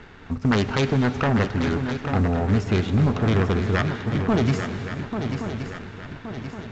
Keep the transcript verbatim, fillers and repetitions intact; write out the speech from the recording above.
つまり対等に扱うんだというあのメッセージにも取れるわけですが、一方で実際